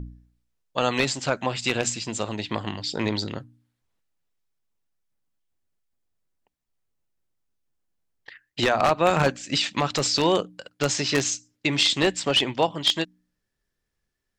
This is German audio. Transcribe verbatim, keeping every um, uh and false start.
Und am nächsten Tag mache ich die restlichen Sachen, die ich machen muss, in dem Sinne. Ja, aber halt, ich mache das so, dass ich es im Schnitt, zum Beispiel im Wochenschnitt,